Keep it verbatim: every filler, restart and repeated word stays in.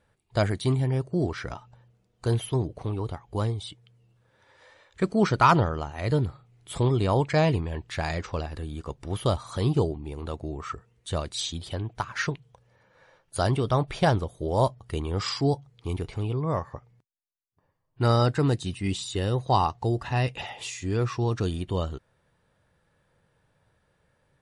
但是今天这故事啊，跟孙悟空有点关系。这故事打哪儿来的呢？从《聊斋》里面摘出来的一个不算很有名的故事，叫齐天大圣。咱就当骗子活给您说，您就听一乐呵。那这么几句闲话勾开，学说这一段